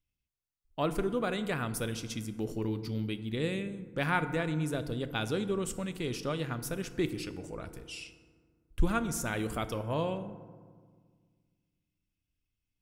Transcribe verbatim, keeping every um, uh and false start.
آلفردو برای اینکه همسرش چیزی بخوره و جون بگیره به هر دری میزد تا یه غذایی درست کنه که اشتهای همسرش بکشه بخورتش. تو همین سعی و خطاها